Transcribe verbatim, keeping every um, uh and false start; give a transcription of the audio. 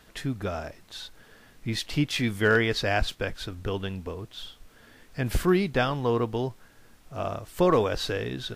two guides. These teach you various aspects of building boats, and free downloadable uh, photo essays